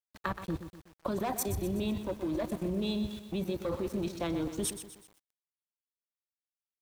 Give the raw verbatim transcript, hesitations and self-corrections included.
happy, because that is the main purpose, that is the main reason for creating this channel, to